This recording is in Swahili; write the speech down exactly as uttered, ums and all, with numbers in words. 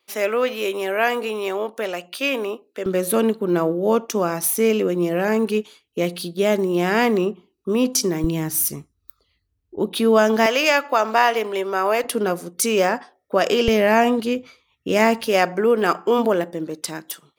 Theluji yenye rangi nyeupe lakini pembezoni kuna uoto wa asili wenye rangi ya kijani, yaani miti na nyasi. Ukiuangalia kwa mbali mlima wetu unavutia kwa ile rangi yake ya bluu na umbo la pembe tatu.